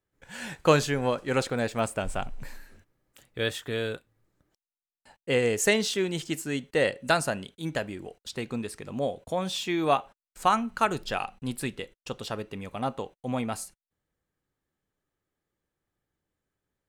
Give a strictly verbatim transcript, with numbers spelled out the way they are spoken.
今週もよろしくお願いします。ダンさんよろしく。えー、先週に引き続いてダンさんにインタビューをしていくんですけども、今週はファンカルチャーについてちょっと喋ってみようかなと思います。